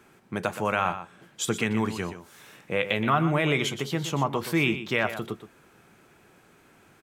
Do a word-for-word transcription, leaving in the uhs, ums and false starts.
μεταφορά στο καινούριο. Ε, ενώ αν μου έλεγες ότι έχει ενσωματωθεί και αυτό το...